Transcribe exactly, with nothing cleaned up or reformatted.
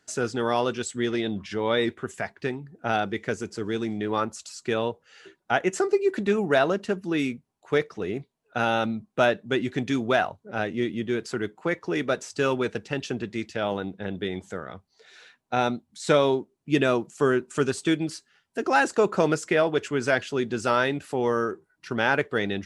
Says neurologists really enjoy perfecting uh, because it's a really nuanced skill. Uh, it's something you can do relatively quickly, um, but but you can do well. Uh, you, you do it sort of quickly, but still with attention to detail and, and being thorough. Um, so, you know, for, for the students, the Glasgow Coma Scale, which was actually designed for traumatic brain injury,